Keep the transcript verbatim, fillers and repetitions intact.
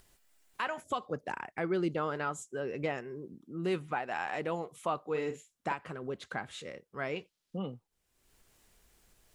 I don't fuck with that. I really don't. And I'll, again, live by that. I don't fuck with that kind of witchcraft shit, right? Hmm.